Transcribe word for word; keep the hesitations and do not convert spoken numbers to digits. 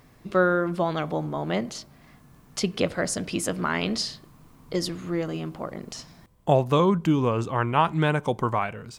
super vulnerable moment to give her some peace of mind is really important. Although doulas are not medical providers,